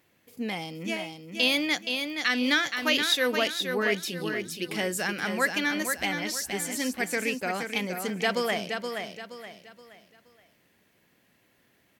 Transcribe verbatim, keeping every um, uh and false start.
men yeah, yeah, in yeah, in I'm not I'm quite not sure quite what sure word to word use because I'm, I'm working I'm, on the I'm Spanish. Spanish. This is in Puerto Rico, Puerto Rico and it's in double A. Double A. Double A.